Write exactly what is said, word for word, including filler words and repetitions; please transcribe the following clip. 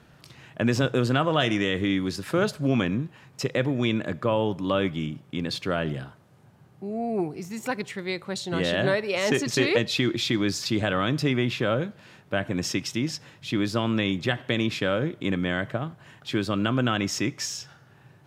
And there's a, there was another lady there who was the first woman to ever win a gold Logie in Australia. Ooh, is this like a trivia question yeah. I should know the answer so, so, to? And she she was she had her own T V show back in the sixties. She was on the Jack Benny show in America. She was on Number ninety-six.